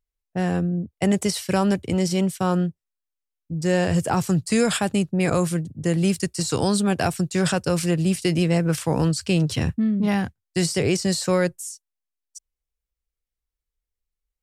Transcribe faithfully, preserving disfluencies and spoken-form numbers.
Um, en het is veranderd in de zin van... De, het avontuur gaat niet meer over de liefde tussen ons... maar het avontuur gaat over de liefde die we hebben voor ons kindje. Mm. Ja. Dus er is een soort...